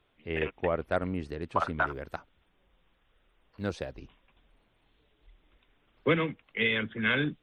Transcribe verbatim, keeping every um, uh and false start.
eh, coartar mis derechos y mi libertad. No sé a ti. Bueno, eh, al final